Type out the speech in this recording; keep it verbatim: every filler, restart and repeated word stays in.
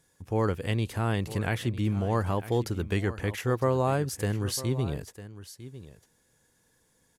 Support of any kind can actually be more helpful to the bigger picture of our lives than receiving it.